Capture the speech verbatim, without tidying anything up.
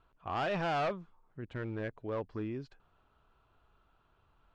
"I have," returned Nick, well pleased.